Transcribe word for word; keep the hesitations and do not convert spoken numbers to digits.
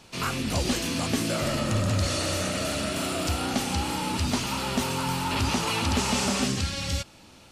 I'm going under.